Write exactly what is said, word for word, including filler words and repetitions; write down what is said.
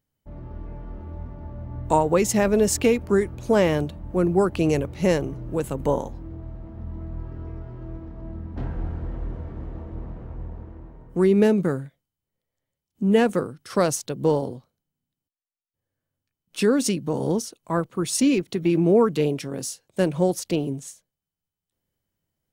Always have an escape route planned when working in a pen with a bull. Remember, never trust a bull. Jersey bulls are perceived to be more dangerous than Holsteins.